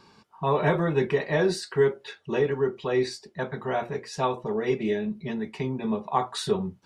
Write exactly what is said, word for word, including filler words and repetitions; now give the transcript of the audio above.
However, the Ge'ez script later replaced epigraphic South Arabian in the Kingdom of Aksum.